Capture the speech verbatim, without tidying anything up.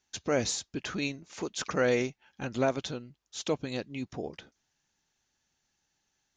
Express between Footscray and Laverton stopping at Newport.